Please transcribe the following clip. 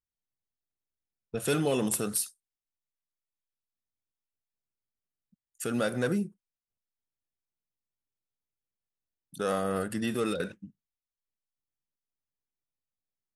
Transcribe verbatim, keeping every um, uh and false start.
ده فيلم ولا مسلسل؟ فيلم أجنبي؟ ده جديد ولا قديم؟